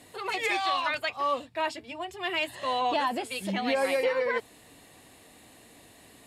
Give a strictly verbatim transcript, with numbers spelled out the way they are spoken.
my teachers. Yeah. I was like, oh gosh, if you went to my high school, yeah, this, this would be killing yeah, right yeah, yeah, now. Yeah, yeah.